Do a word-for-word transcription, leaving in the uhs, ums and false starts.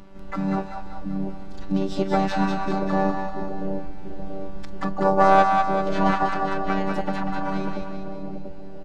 มีคิดไว้ค่ะก็กลัวว่าเวลาทำอะไรจะทำอะไร